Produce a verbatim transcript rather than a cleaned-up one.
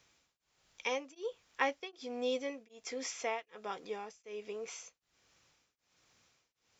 Andy, I think you needn't be too sad about your savings.